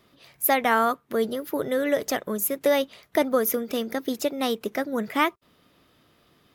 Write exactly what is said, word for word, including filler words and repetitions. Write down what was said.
Do đó, với những phụ nữ lựa chọn uống sữa tươi, cần bổ sung thêm các vi chất này từ các nguồn khác.